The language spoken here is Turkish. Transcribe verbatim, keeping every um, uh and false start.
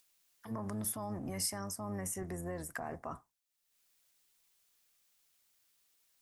Ama bunu son yaşayan son nesil bizleriz galiba.